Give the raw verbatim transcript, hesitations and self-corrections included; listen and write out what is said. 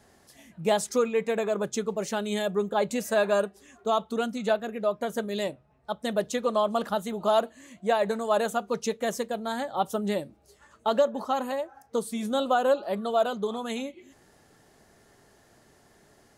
Gastro related अगर बच्चे को परेशानी है, ब्रोंकाइटिस है अगर, तो आप तुरंत ही जाकर के डॉक्टर से मिलें। अपने बच्चे को नॉर्मल खांसी बुखार या एडेनोवायरस आपको चेक कैसे करना है आप समझें। अगर बुखार है तो सीजनल वायरल, एडेनोवायरल दोनों में ही